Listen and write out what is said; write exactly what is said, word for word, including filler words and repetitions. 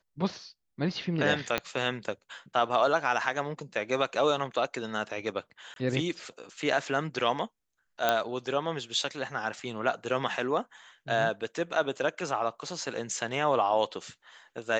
بص ماليش فيه من الاخر. فهمتك فهمتك. طب هقول لك على حاجة ممكن تعجبك قوي، انا متأكد انها تعجبك. يا في ريت. في افلام دراما، آه ودراما مش بالشكل اللي احنا عارفينه، لا دراما حلوة. آه مهم. بتبقى بتركز على القصص الإنسانية والعواطف، زي